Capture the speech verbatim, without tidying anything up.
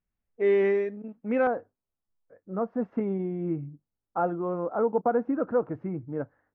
Eh, Mira, no sé si algo, algo parecido, creo que sí. Mira,